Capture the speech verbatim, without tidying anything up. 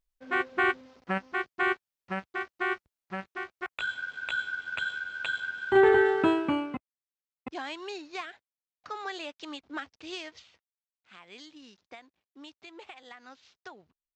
Jag är Mia. Kom och lek i mitt matthus. Här är liten, mittemellan och stor.